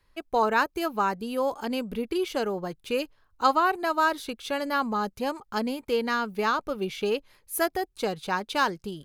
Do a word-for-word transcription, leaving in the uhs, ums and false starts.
પૌરાત્યવાદીઓ અને બ્રિટિશરો વચ્ચે અવારનવાર શિક્ષણના માધ્યમ અને તેના વ્યાપ વિશે સતત ચર્ચા ચાલતી.